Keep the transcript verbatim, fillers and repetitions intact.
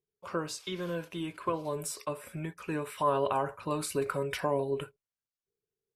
occurs even if the equivalents of nucleophile are closely controlled.